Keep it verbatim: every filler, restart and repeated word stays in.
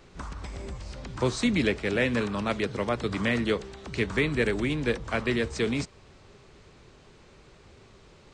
Possibile che l'Enel non abbia trovato di meglio che vendere Wind a degli azionisti